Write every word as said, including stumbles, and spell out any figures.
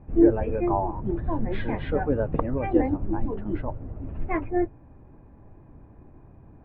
越来越高昂，使社会的贫弱阶层难以承受。下车。